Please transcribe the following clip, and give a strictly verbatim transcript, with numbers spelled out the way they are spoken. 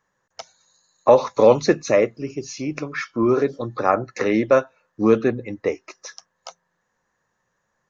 Auch bronzezeitliche Siedlungsspuren und Brandgräber wurden entdeckt.